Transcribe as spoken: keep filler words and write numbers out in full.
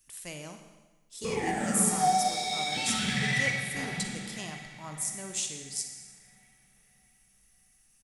fail. He and his sons, with others, would get food to the camp on snowshoes.